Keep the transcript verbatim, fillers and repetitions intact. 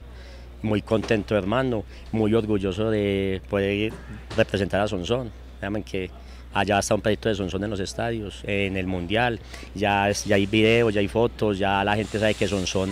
Muy contento, hermano, muy orgulloso de poder representar a Sonsón. Vean que allá está un pedito de Sonsón en los estadios, en el Mundial, ya, ya hay videos, ya hay fotos, ya la gente sabe que Sonsón